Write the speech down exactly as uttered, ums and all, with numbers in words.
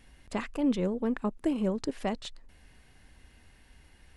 Jack and Jill went up the hill to fetch